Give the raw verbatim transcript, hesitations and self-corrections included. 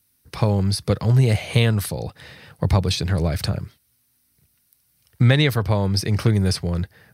poems, but only a handful were published in her lifetime. Many of her poems, including this one,